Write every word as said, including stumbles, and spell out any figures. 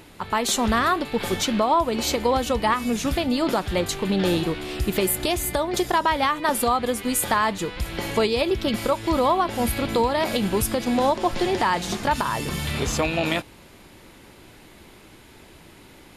Apaixonado por futebol, ele chegou a jogar no juvenil do Atlético Mineiro e fez questão de trabalhar nas obras do estádio. Foi ele quem procurou a construtora em busca de uma oportunidade de trabalho. Esse é um momento